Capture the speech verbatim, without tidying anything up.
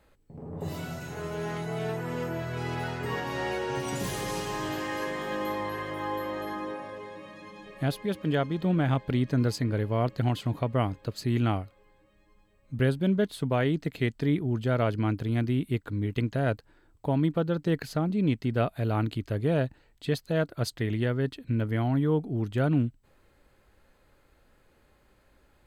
S P S Punjabi ਤੋਂ ਮੈਂ ਹਾਂ ਪ੍ਰੀਤ ਇੰਦਰ ਸਿੰਘ ਗਰੇਵਾਲ ਅਤੇ ਹੁਣ ਸੁਣੋ ਖਬਰਾਂ ਤਫਸੀਲ ਨਾਲ। ਬ੍ਰਿਸਬੇਨ ਵਿੱਚ ਸੂਬਾਈ ਅਤੇ ਖੇਤਰੀ ਊਰਜਾ ਰਾਜ ਮੰਤਰੀਆਂ ਦੀ ਇੱਕ ਮੀਟਿੰਗ ਤਹਿਤ ਕੌਮੀ ਪੱਧਰ 'ਤੇ ਇੱਕ ਸਾਂਝੀ ਨੀਤੀ ਦਾ ਐਲਾਨ ਕੀਤਾ ਗਿਆ ਹੈ, ਜਿਸ ਤਹਿਤ ਆਸਟ੍ਰੇਲੀਆ ਵਿੱਚ ਨਵਿਆਉਣਯੋਗ ਊਰਜਾ ਨੂੰ